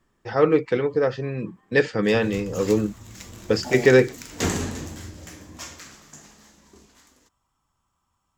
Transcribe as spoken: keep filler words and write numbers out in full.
يحاولوا يتكلموا كده عشان نفهم يعني أظن. بس كده اه. كده